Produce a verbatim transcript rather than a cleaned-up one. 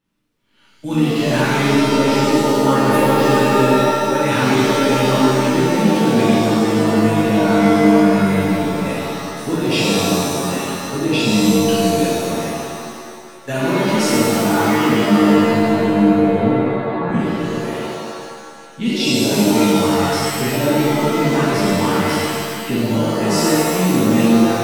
اونی که حقیقی داره که با معرفت بده ولی حقیقی پیدا نمیده نمیتونه بگه من به عنوان یه نمیده خودش نمیده خودش نمیتونه بکنه. در مورد کسی یه چیزایی که ما هست بهتر یه خودی مغز ما هست که باعث این